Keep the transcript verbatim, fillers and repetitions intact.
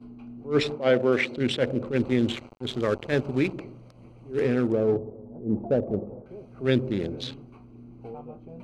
verse by verse through Second Corinthians. This is our tenth week. You're in a row in Second Corinthians.